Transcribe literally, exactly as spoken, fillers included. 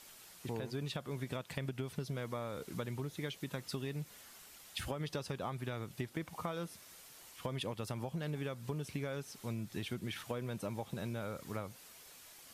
Ich oh. persönlich habe irgendwie gerade kein Bedürfnis mehr über, über den Bundesligaspieltag zu reden. Ich freue mich, dass heute Abend wieder D F B-Pokal ist. Ich freue mich auch, dass am Wochenende wieder Bundesliga ist und ich würde mich freuen, wenn es am Wochenende oder